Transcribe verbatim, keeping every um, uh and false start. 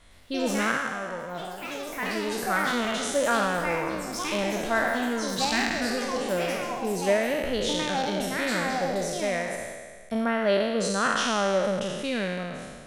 He was not. He was consciously honorable and departing his respect for his betrothed. He was very impatient of interference with his affairs, and my lady was not shy of interfering with